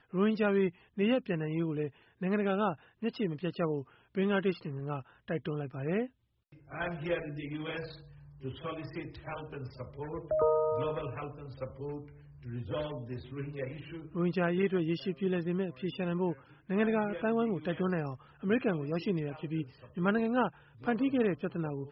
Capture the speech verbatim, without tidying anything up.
ရိုဟင်ဂျာတွေနေရပ်ပြန်နိုင်ရေးကိုလည်းနိုင်ငံတကာကမျက်ခြေမပြတ်ကြဖို့ဘင်္ဂလားဒေ့ရှ်နိုင်ငံကတိုက်တွန်းလိုက်ပါတယ်။ I'm here in the U S to solicit help and support, global help and support to resolve this Rohingya issue. ရိုဟင်ဂျာအရေးအတွက်ရေရှည်ပြေလည်စေမယ့်အဖြေရှာနိုင်ဖို့နိုင်ငံတကာအတိုင်းအဝိုင်းကိုတိုက်တွန်းနိုင်အောင်အမေရိကန်ကိုရောက်ရှိနေတာဖြစ်ပြီးမြန်မာနိုင်ငံကဖန်တီးခဲ့တဲ့ပြဿနာကို